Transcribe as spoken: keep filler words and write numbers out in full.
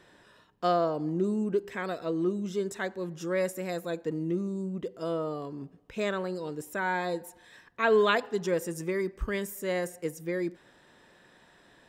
um, nude kind of illusion type of dress. It has like the nude um, paneling on the sides. I like the dress. It's very princess. It's very